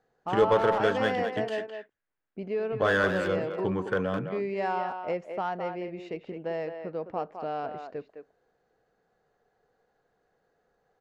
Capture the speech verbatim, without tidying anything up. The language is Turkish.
Kleopatra Aa, plajına evet, gittik. evet. Biliyorum Bayağı güzel. orayı. Kumu Bu falan. güya efsanevi bir şekilde Kleopatra işte